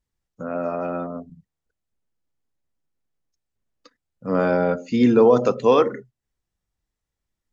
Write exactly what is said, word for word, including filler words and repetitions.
آه آه في اللي هو تتار.